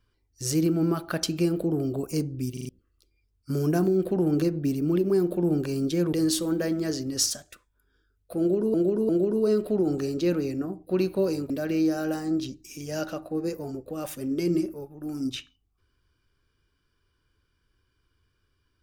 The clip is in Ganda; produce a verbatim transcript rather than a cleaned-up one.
ziri mu makkati g'enkulungo ebbiri. Munda mu nkulungo ebbiri mulimu enkulungo enjeru n'ensonda nnyazi n'essatu. Kungulu w'enkulungo enjeru eno kuliko endala eya langi eya kakobe omukwafu ennene obulungi.